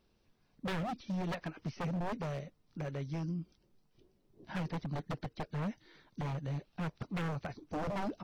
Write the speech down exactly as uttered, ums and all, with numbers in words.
ដោយនេះជាលក្ខណៈពិសេសមួយដែលដែលយើងហើយតែចំណុចដែលទឹកចិត្តដែរដែលដែលអាចផ្ដល់អត្តសញ្ញាណ